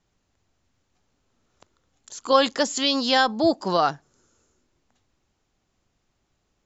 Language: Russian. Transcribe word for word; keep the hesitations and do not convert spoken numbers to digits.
сколько свинья буква